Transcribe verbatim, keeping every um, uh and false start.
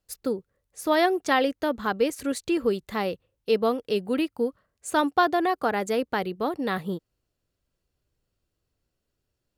ସ୍ତୁ ସ୍ୱୟଂଚାଳିତ ଭାବେ ସୃଷ୍ଟି ହୋଇଥାଏ ଏବଂ ଏଗୁଡ଼ିକୁ ସମ୍ପାଦନା କରାଯାଇପାରିବ ନାହିଁ ।